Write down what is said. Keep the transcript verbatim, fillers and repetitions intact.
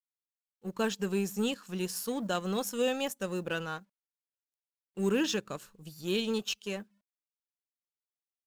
У каждого из них в лесу давно свое место выбрано. У Рыжиков в ельничке.